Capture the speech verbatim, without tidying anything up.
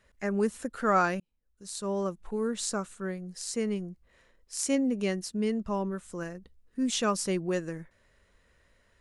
And with the cry, the soul of poor suffering, sinning, sinned against Min Palmer fled, who shall say whither?